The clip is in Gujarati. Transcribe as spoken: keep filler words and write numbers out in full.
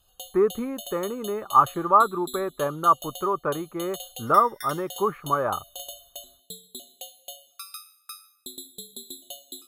તેથી તેણીને આશીર્વાદ રૂપે તેમના પુત્રો તરીકે લવ અને કુશ મળ્યા.